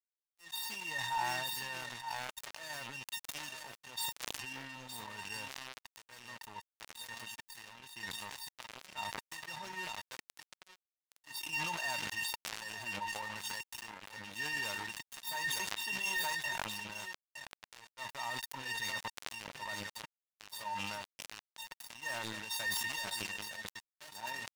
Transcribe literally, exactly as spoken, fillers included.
se här äventyr och humor. Eller något. Jag får se om det finns något. Det har ju inom äventyr eller humorformer så är det olika miljöer. Och science fiction är ju en framförallt om ni tänker på vad som gäller science fiction.